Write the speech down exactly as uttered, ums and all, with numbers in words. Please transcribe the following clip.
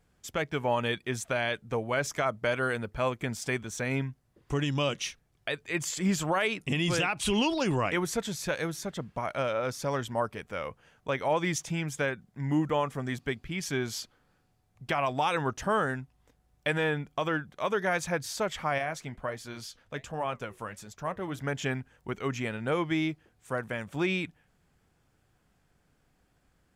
perspective on it is that the West got better and the Pelicans stayed the same. Pretty much. It's he's right, and he's absolutely right. It was such a it was such a, uh, a seller's market, though. Like all these teams that moved on from these big pieces got a lot in return, and then other other guys had such high asking prices. Like Toronto, for instance, Toronto was mentioned with O G Anunoby, Fred VanVleet.